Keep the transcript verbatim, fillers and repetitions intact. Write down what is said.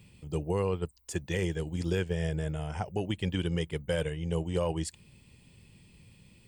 the world of today that we live in and uh, how, what we can do to make it better. You know, we always